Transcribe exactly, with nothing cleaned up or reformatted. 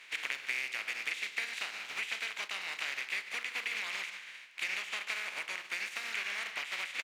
করে পেয়ে যাবেন বেশি পেনশন। ভবিষ্যতের কথা মাথায় রেখে কোটি কোটি মানুষ কেন্দ্র সরকারের অটল পেনশন যোজনার পাশাপাশি